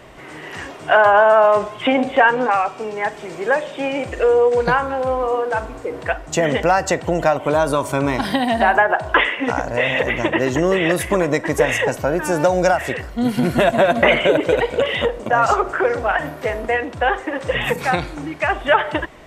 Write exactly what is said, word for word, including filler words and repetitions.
cinci ani la cununia civilă și uh, un an uh, la biserică. Ce-mi place cum calculează o femeie. Da, da, da. Are, da. Deci nu, nu spune de câți ani se căsătoriți, îți dă un grafic. Da, o curvă ascendentă, ca să zic așa.